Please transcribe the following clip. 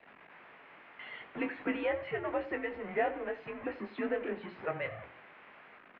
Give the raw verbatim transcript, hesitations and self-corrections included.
L'experiència no va ser més enllà d'una simple sessió d'enregistrament.